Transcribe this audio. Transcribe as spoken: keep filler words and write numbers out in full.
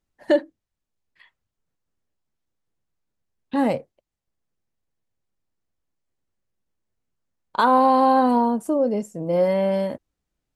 はい。ああ、そうですね。